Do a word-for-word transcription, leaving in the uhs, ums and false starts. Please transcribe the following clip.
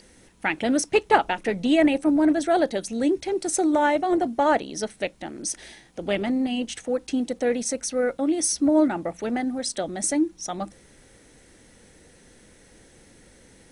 Franklin was picked up after D N A from one of his relatives linked him to saliva on the bodies of victims. The women aged fourteen to thirty-six were only a small number of women who are still missing. Some of